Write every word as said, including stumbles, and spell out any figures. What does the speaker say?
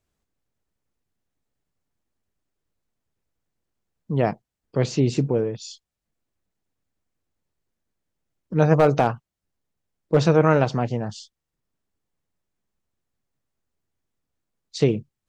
Ya, pues sí, sí puedes. No hace falta. Puedes hacerlo en las máquinas. Sí.